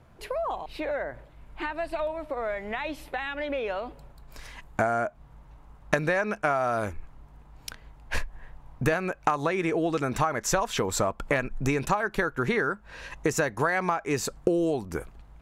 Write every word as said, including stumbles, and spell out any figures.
Troll. Sure. Have us over for a nice family meal. Uh, and then, uh, then a lady older than time itself shows up, and the entire character here is that grandma is old.